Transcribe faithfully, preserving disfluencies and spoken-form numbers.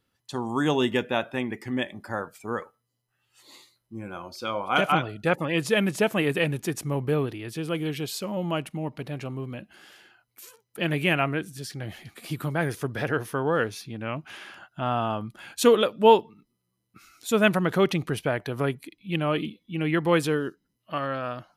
to really get that thing to commit and curve through. You know, so I, definitely, I, definitely, it's and it's definitely and it's it's mobility. It's just like there's just so much more potential movement. And again, I'm just going to keep going back to this, for better or for worse. You know, um, so well, so then from a coaching perspective, like you know, you know, your boys are are uh,